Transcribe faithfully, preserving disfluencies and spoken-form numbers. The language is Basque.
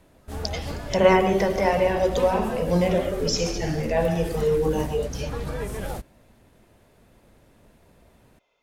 Errealitate areagotua eguneroko bizitzan erabiliko dugula diote.